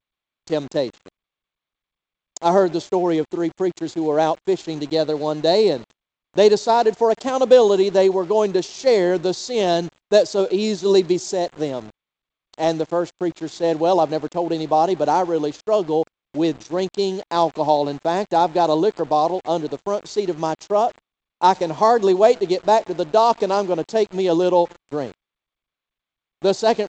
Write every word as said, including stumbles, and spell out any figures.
temptation. I heard the story of three preachers who were out fishing together one day, and they decided for accountability they were going to share the sin that so easily beset them. And the first preacher said, well, I've never told anybody, but I really struggle with drinking alcohol. In fact, I've got a liquor bottle under the front seat of my truck. I can hardly wait to get back to the dock, and I'm going to take me a little drink. The second